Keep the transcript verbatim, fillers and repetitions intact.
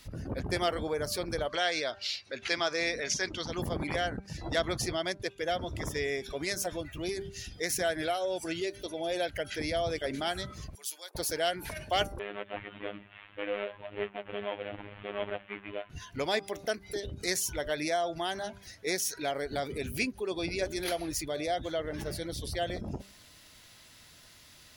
el tema de recuperación de la playa, el tema del centro de salud familiar. Ya próximamente esperamos que se comience a construir ese anhelado proyecto como es el alcantarillado de Caimanes. Por supuesto serán parte de nuestra gestión, pero son obras, son obras críticas. Lo más importante es la calidad humana, es la, la, el vínculo que hoy día tiene la municipalidad con las organizaciones sociales.